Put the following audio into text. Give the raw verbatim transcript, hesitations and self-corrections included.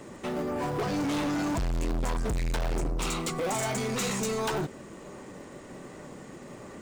Why you moving? But I got this next one.